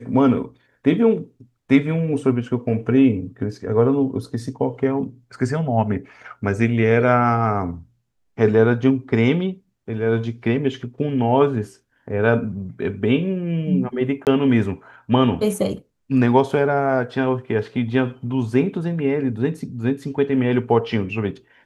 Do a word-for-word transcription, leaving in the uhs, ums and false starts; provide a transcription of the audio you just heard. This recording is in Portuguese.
Mano, teve um, teve um sorvete que eu comprei, que eu esque- agora eu, não- eu esqueci qual que é o, esqueci o nome, mas ele era, ele era de um creme, ele era de creme, acho que com nozes, era é bem Hum, americano mesmo. Mano, Pensei. o negócio era, tinha o quê? Acho que tinha duzentos mililitros, duzentos, duzentos e cinquenta mililitros o potinho de sorvete.